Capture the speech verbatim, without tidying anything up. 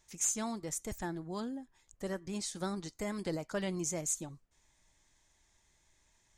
fiction de Stephen Wool, traite bien souvent du thème de la colonisation.